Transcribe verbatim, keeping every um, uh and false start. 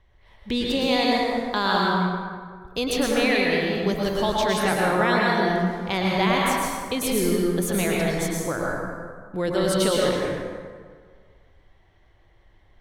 began um, intermarrying with the cultures that were around them, and that is who the Samaritans were, were those children.